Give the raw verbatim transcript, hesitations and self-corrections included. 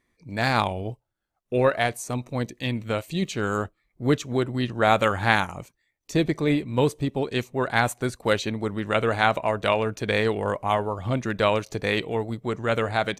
now or at some point in the future, which would we rather have? Typically, most people, if we're asked this question, would we rather have our dollar today or our one hundred dollars today, or we would rather have it